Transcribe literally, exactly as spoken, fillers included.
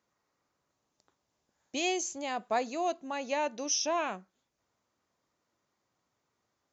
песня поет моя душа